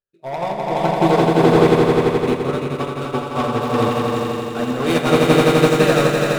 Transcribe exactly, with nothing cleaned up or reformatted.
all want to avoid the uncomfortable conversations. I know you have to yourself